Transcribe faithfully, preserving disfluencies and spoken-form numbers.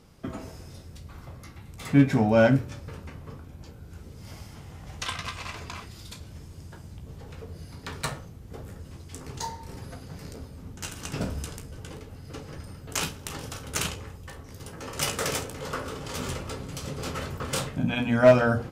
neutral leg. And then your other